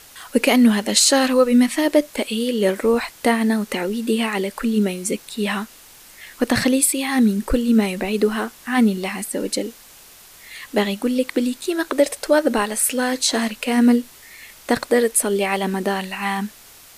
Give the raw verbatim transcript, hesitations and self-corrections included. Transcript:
وكأن هذا الشهر هو بمثابة تأهيل للروح تاعنا وتعويدها على كل ما يزكيها وتخليصها من كل ما يبعدها عن الله عز وجل. باغي يقولك بلي كيما قدرت تواظب على الصلاة شهر كامل تقدر تصلي على مدار العام